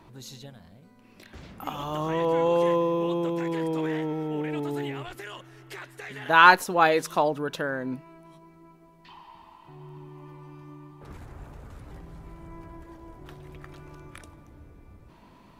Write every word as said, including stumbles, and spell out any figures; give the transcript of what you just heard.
Oh, that's why it's called Return.